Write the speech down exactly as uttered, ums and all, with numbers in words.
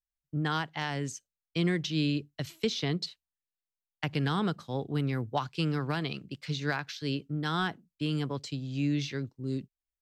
not as energy efficient, economical when you're walking or running, because you're actually not being able to use your glute